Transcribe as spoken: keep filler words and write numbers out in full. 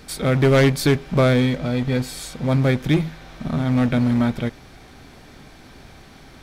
uh, divides it by, I guess, one by three. I have not done my math right.